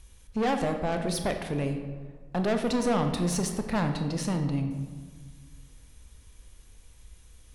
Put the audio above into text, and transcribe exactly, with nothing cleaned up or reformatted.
The other bowed respectfully, and offered his arm to assist the Count in descending.